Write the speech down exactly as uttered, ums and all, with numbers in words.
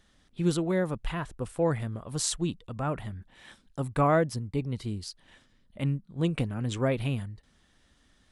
He was aware of a path before him, of a suite about him, of guards and dignities, and Lincoln on his right hand.